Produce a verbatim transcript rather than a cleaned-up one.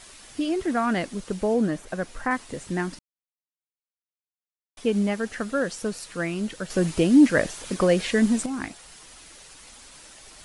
He entered on it with the boldness of a practiced mountaineer. He had never traversed so strange or so dangerous a glacier in his life.